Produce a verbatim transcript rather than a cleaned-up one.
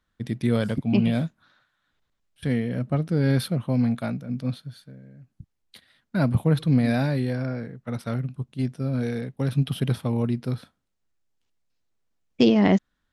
competitiva de la comunidad. Sí, aparte de eso, el juego me encanta. Entonces, eh, nada, pues ¿cuál es tu medalla? Eh, para saber un poquito, eh, cuáles son tus héroes favoritos. Sí,